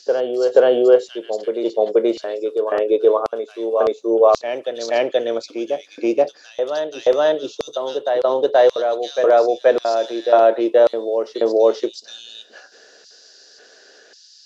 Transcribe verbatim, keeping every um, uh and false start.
तरह यूएस तरह यूएस की कॉम्पिटिशन कॉम्पिटिशन आएंगे कि वहाँ आएंगे कि वहाँ इशू इशू स्टैंड करने में स्टैंड करने में ठीक है ठीक है ताइवान ताइवान इशू बताऊँ कि ताइवान के ताइवान वो पहला वो पहला ठीक है ठीक है वॉरशिप वॉरशिप